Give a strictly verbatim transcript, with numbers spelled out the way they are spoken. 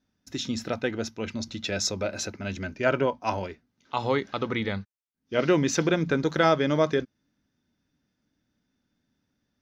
Investiční strateg ve společnosti ČSOB Asset Management. Jardo, ahoj. Ahoj a dobrý den. Jardo, my se budeme tentokrát věnovat jedné